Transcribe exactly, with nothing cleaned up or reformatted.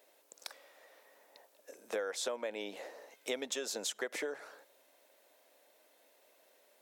There are so many images in Scripture